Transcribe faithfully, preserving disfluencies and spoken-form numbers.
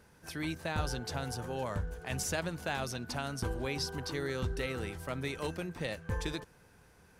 three thousand tons of ore and seven thousand tons of waste material daily from the open pit to the